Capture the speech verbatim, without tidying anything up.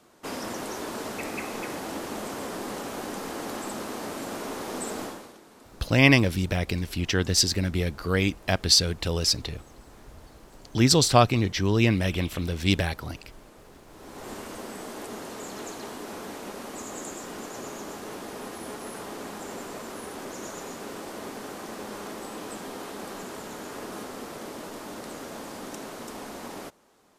Planning a V BAC in the future, this is going to be a great episode to listen to. Liesel's talking to Julie and Megan from the V BAC link.